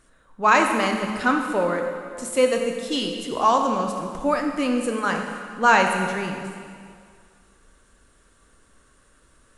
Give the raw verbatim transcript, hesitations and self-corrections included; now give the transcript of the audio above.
Wise men have come forward to say that the key to all the most important things in life lies in dreams.